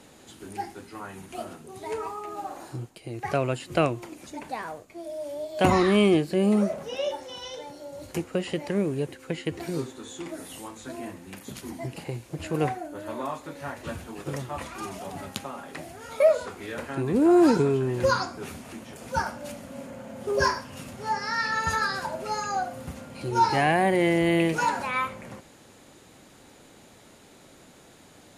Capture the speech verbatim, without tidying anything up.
OK， 倒了去倒。去倒。倒呢，see? They push it through. You have to push it through. OK， 我出了。Ooh. You got it.